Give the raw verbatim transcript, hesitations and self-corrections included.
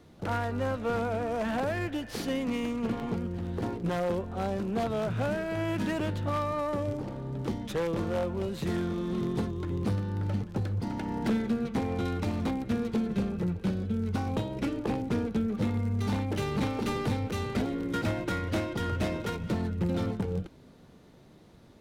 I never heard it singing, no, I never heard it at all, till there was you.